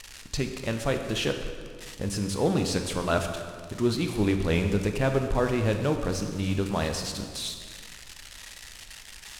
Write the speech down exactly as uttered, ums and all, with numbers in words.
take and fight the ship, and since only six were left, it was equally plain that the cabin party had no present need of my assistance.